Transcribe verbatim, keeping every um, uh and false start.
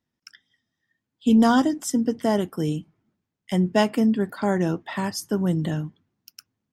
He nodded sympathetically and beckoned Ricardo past the window.